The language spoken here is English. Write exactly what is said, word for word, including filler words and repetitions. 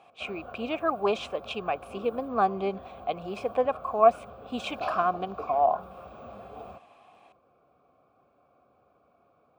She repeated her wish that she might see him in London, and he said that of course he should come and call.